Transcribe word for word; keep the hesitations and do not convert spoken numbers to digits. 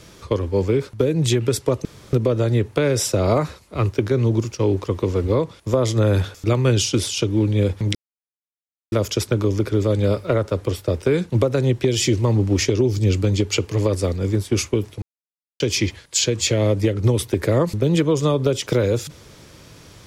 chorobowych będzie bezpłatne badanie P S A, antygenu gruczołu krokowego, ważne dla mężczyzn, szczególnie dla wczesnego wykrywania raka prostaty. Badanie piersi w mamobusie również będzie przeprowadzane, więc już to trzeci, trzecia diagnostyka. Będzie można oddać krew.